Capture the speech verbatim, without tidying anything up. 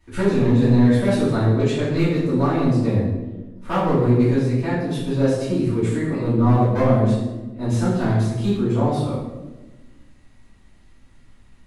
The prisoners, in their expressive language, have named it the Lion's Den, probably because the captives possess teeth which frequently gnaw the bars, and sometimes the keepers also.